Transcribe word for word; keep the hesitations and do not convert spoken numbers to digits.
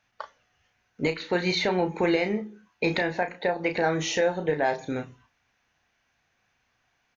L'exposition au pollen est un facteur déclencheur de l'asthme.